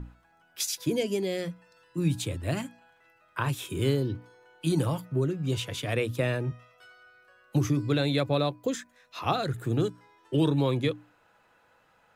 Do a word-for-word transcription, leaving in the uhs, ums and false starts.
kichkinagina uychada ahil, inoq bo'lib yashashar ekan. Mushuk bilan yapaloq qush har kuni o'rmonga